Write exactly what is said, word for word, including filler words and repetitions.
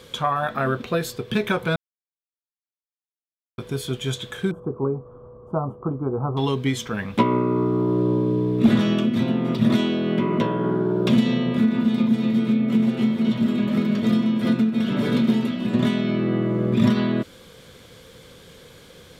guitar. I replaced the pickup in, but this is just acoustically. Sounds pretty good. It has a low B string.